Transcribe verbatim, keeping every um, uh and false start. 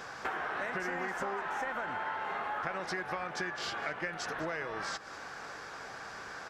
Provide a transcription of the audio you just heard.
Pretty lethal. Seven. Penalty advantage against Wales.